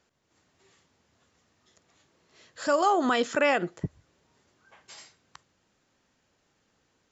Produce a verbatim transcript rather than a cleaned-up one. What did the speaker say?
hello my friend